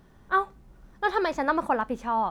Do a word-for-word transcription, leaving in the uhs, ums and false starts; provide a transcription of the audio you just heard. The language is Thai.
เอ้าแล้วทำไมฉันต้องเป็นคนรับผิดชอบ